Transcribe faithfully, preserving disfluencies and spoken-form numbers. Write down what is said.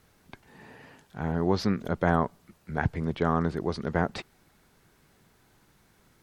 Uh, it wasn't about mapping the jhanas, it wasn't about